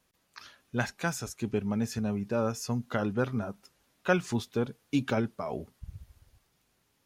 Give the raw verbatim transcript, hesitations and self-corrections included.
Las casas que permanecen habitadas son Cal Bernat, Cal Fuster y Cal Pau.